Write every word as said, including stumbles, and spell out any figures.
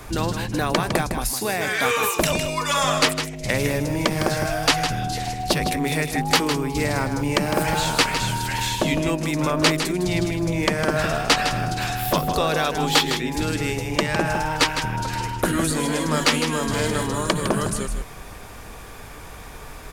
No, now I got my swag back. Hey, I'm here. Checking me head to toe, yeah, I'm here. You know, be my mate, do you mean yeah? Fuck all that bullshit, you know they yeah. Cruising in my beamer, man, I'm on the road to